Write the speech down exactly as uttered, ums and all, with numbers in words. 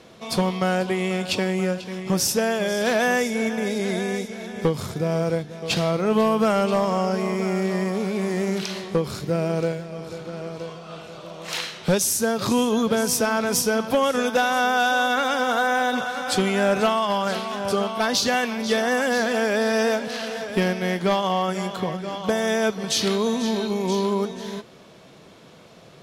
تو ملیکه حسینی، دختر کرب و بلایی، دختر حس خوب سر سپردن توی راه تو قشنگه، یه نگاهی کن ببچون